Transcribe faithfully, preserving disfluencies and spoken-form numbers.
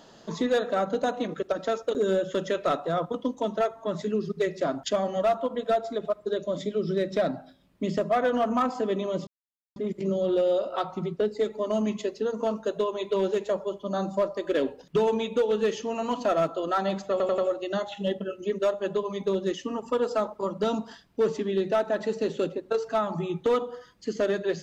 Consider că atâta timp cât această uh, societate a avut un contract cu Consiliul Județean și a onorat obligațiile față de Consiliul Județean, mi se pare normal să venim în sprijinul uh, activității economice, ținând cont că două mii douăzeci a fost un an foarte greu. două mii douăzeci și unu nu se arată un an extraordinar și noi prelungim doar pe două mii douăzeci și unu, fără să acordăm posibilitatea acestei societăți ca în viitor să se redreseze.